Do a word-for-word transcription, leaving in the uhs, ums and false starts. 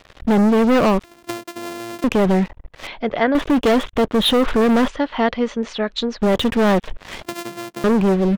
Then they were all together, and Annesley guessed that the chauffeur must have had his instructions where to drive ungiven.